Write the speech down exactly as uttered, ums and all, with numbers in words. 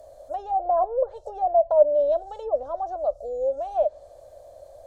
ไม่เย็นแล้วให้กูเย็นเลยตอนนี้มึงไม่ได้อยู่ในห้องประชุมกับกูไม่เห็น